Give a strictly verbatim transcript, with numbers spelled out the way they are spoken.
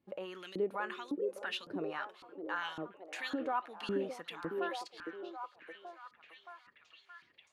a limited run Halloween special coming out. Uh, trailer drop will be September first.